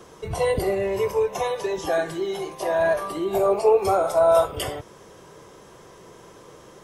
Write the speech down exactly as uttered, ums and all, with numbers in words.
Itenderi gutembesha hirya iyo mu mahanga